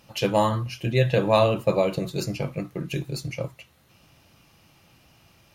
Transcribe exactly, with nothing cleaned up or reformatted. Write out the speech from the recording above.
Nakhchevan studierte Wahlverwaltungswissenschaft und Politikwissenschaft.